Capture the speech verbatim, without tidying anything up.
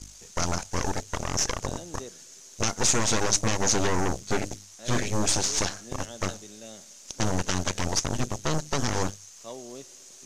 palattua yrittämään sieltä. Mä pysyn sellaista neuvosien joulukyrjyisessä, että on mitään tekemistä, niin hypätään nyt tähän